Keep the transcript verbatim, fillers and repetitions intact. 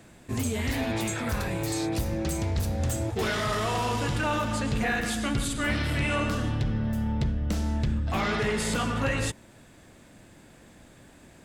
The Antichrist. Where are all the dogs and cats from Springfield? Are they someplace